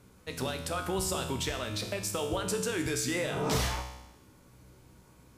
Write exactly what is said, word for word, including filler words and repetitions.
Lake Type four Cycle Challenge. It's the one to do this year.